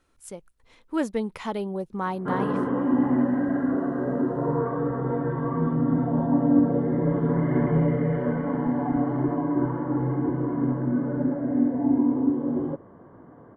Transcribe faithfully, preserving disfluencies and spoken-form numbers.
Sixth, who has been cutting with my knife?